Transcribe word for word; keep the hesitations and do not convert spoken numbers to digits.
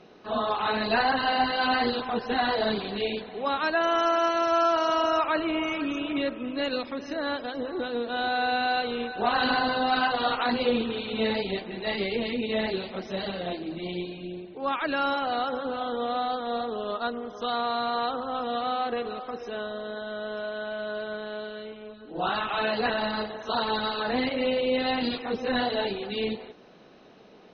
وعلى الحسين وعلى علي بن الحسين وعلي بن الحسين وعلى أنصار الحسين وعلى أنصار الحسين